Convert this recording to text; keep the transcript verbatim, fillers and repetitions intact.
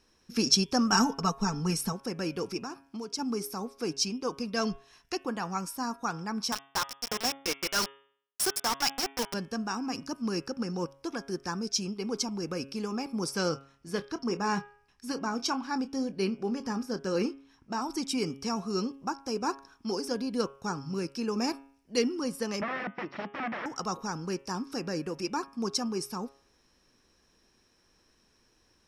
Vị trí tâm bão ở vào khoảng mười sáu phẩy bảy độ Vĩ Bắc, một trăm mười sáu phẩy chín độ Kinh Đông, cách quần đảo Hoàng Sa khoảng năm trăm tám mươi ki lô mét về phía đông. Sức gió mạnh nhất vùng gần tâm bão mạnh cấp mười, cấp mười một, tức là từ tám mươi chín đến một trăm mười bảy ki lô mét một giờ, giật cấp mười ba. Dự báo trong hai mươi tư đến bốn mươi tám giờ tới, bão di chuyển theo hướng Bắc Tây Bắc, mỗi giờ đi được khoảng mười ki lô mét. Đến mười giờ ngày mai, vị trí tâm bão ở vào khoảng mười tám phẩy bảy độ Vĩ Bắc, một trăm mười sáu